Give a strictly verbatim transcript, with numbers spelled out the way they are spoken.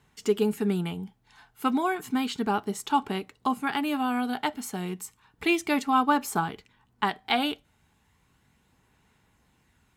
Digging for Meaning. For more information about this topic, or for any of our other episodes, please go to our website at a